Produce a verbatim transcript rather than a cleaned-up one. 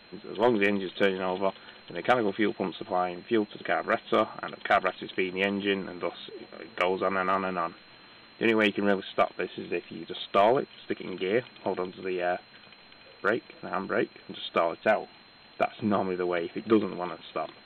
as long as the engine's turning over, the mechanical fuel pump's supplying fuel to the carburettor, and the carburettor is feeding the engine, and thus it goes on and on and on. The only way you can really stop this is if you just stall it, stick it in gear, hold onto the uh, brake, the handbrake, and just stall it out. That's normally the way if it doesn't want to stop.